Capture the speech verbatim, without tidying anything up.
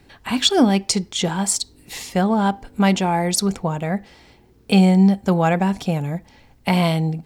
I actually like to just fill up my jars with water in the water bath canner and